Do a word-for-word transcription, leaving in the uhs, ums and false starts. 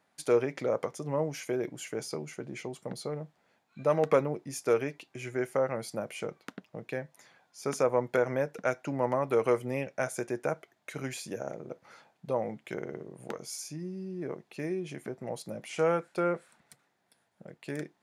historique, là, à partir du moment où je fais, où je fais ça, où je fais des choses comme ça, là, dans mon panneau historique, je vais faire un snapshot. OK? Ça, ça va me permettre à tout moment de revenir à cette étape cruciale. Donc, euh, voici. OK, j'ai fait mon snapshot. OK,